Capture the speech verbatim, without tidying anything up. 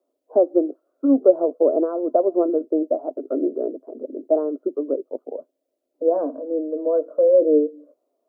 has been super helpful, and I that was one of the things that happened for me during the pandemic that I'm super grateful for. Yeah, I mean, the more clarity